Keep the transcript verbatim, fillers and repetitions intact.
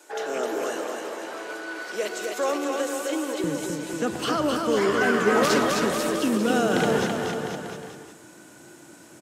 Turmoil. Yet from the cinders, the powerful and righteous emerge.